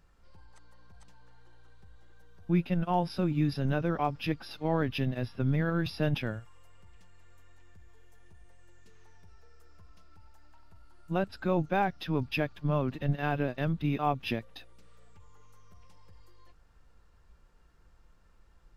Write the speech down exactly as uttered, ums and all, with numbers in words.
We can also use another object's origin as the mirror center. Let's go back to object mode and add an empty object.